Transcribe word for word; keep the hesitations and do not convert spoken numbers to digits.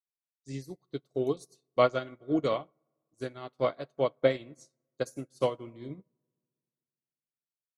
Sie suchte Trost bei seinem Bruder, Senator Edward Baines, dessen Pseudonym